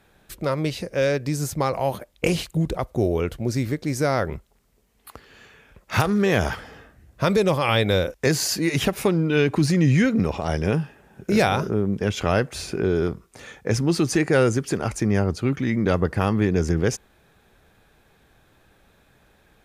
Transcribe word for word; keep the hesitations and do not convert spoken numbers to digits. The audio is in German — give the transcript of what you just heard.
haben mich äh, dieses Mal auch echt gut abgeholt, muss ich wirklich sagen. Haben wir. Haben wir noch eine? Es, ich habe von äh, Cousine Jürgen noch eine. Ja. Äh, er schreibt, äh, es muss so circa siebzehn, achtzehn Jahre zurückliegen, da bekamen wir in der Silvester